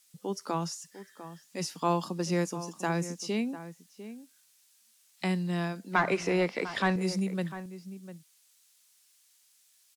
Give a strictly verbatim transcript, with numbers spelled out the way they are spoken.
De podcast, podcast is vooral gebaseerd is vooral op de Tao Te Ching. En, uh, maar ik zeg, ik, ik ga dus niet met...